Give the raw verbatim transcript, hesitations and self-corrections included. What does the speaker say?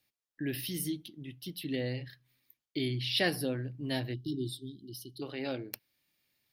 Le physique du titulaire, et Chazolles n'avait pas besoin de cette auréole.